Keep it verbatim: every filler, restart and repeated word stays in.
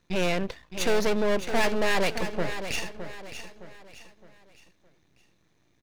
hand chose a more pragmatic approach.